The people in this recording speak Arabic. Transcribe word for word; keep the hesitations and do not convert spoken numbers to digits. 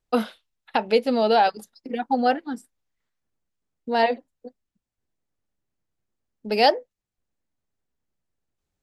حبيت الموضوع قوي. صحابي راحوا مرة بس ما عرفت. بجد.